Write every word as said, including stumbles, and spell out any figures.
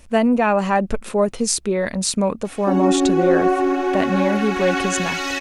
Then Galahad put forth his spear and smote the foremost to the earth, that near he brake his neck.